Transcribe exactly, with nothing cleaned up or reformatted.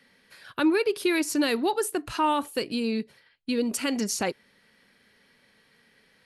I'm really curious to know, what was the path that you you intended to take?